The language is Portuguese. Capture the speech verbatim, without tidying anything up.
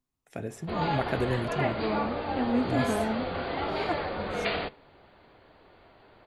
Parece bom, macadâmia é muito É bom. bom, é muito Nossa. bom.